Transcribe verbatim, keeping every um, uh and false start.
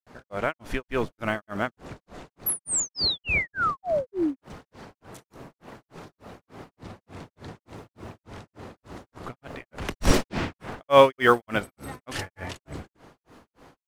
But I don't feel feels than I remember. God damn it. Oh, you're one of them. Okay.